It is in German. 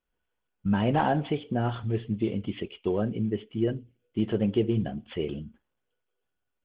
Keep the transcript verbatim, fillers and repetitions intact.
Meiner Ansicht nach müssen wir in die Sektoren investieren, die zu den Gewinnern zählen.